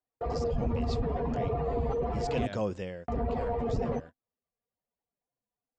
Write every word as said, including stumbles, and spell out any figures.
This is the home base for him, right? He's going to yeah. go there. There are characters there.